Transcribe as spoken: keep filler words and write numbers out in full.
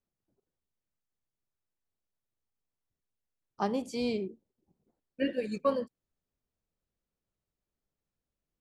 아니지. 그래도 이거는